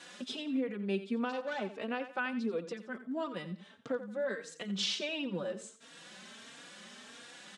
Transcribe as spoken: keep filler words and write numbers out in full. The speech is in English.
I came here to make you my wife, and I find you a different woman, perverse and shameless.